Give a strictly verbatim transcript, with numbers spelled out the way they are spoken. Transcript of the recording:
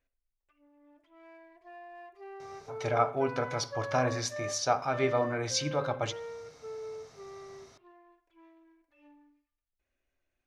Oltre a trasportare se stessa, aveva una residua capacità